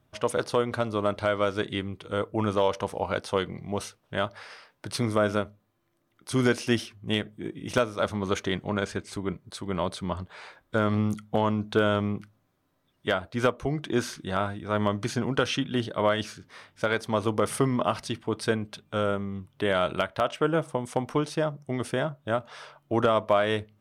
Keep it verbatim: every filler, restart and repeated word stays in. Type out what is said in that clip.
Sauerstoff erzeugen kann, sondern teilweise eben äh, ohne Sauerstoff auch erzeugen muss, ja, beziehungsweise zusätzlich, nee, ich lasse es einfach mal so stehen, ohne es jetzt zu, zu genau zu machen. Ähm, und ähm, ja, dieser Punkt ist, ja, ich sage mal, ein bisschen unterschiedlich, aber ich, ich sage jetzt mal so bei fünfundachtzig Prozent ähm, der Laktatschwelle vom, vom Puls her ungefähr, ja, oder bei